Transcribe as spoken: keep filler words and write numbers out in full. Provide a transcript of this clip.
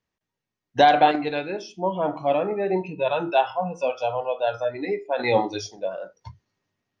در بنگلادش ما همکارانی داریم که دارند ده‌ها هزار جوان را در زمینه فنی آموزش می‌دهند.